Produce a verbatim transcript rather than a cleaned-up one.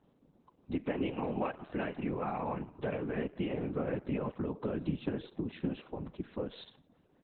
Depending on what flight you are on, there are a variety and variety of local dishes to choose from. The first